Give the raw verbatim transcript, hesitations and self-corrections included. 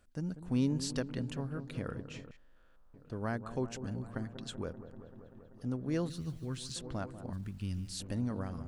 Then the queen stepped into her carriage, the rag coachman cracked his whip, and the wheels of the horse's platform began spinning around.